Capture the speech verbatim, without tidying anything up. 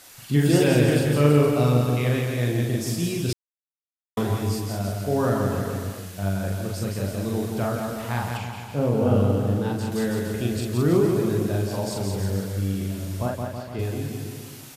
Here's a, here's a photo of Anik, and you can see the on his uh, forearm. Uh, it looks like a, a little dark patch. Oh, wow. Um, and that's where the penis grew, and then that's also where the butt skin